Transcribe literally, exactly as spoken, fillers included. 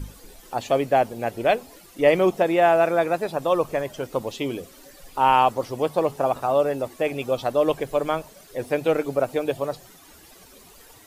a su hábitat natural. Y ahí me gustaría darle las gracias a todos los que han hecho esto posible. A, por supuesto, a los trabajadores, los técnicos, a todos los que forman el Centro de Recuperación de Faunas